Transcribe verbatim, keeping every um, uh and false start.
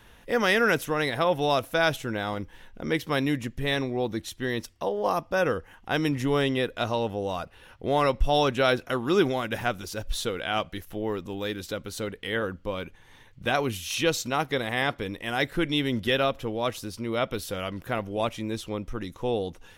And my internet's running a hell of a lot faster now, and that makes my new Japan World experience a lot better. I'm enjoying it a hell of a lot. I want to apologize. I really wanted to have this episode out before the latest episode aired, but that was just not going to happen, and I couldn't even get up to watch this new episode. I'm kind of watching this one pretty cold.